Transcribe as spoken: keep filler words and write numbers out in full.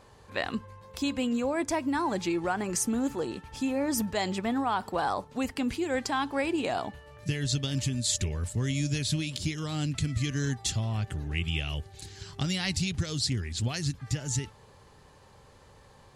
them. Keeping your technology running smoothly, here's Benjamin Rockwell with Computer Talk Radio. There's a bunch in store for you this week here on Computer Talk Radio. On the I T Pro Series, why is it, does it